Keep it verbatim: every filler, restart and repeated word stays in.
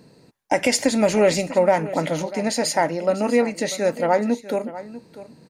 Aquestes mesures inclouran, quan resulti necessari, la no realització de treball nocturn.